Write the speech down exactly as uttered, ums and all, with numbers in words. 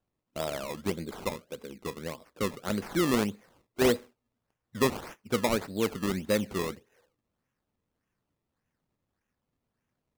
uh, given the start that they're going off. Because I'm assuming if this device were to be invented